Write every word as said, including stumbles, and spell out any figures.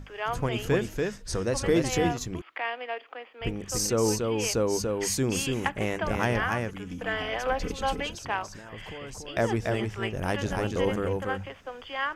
twenty-fifth? So that's crazy, crazy to me. So, so, so, so soon, soon. And I have, I have really expectations. Of course, everything, everything that I just went over, over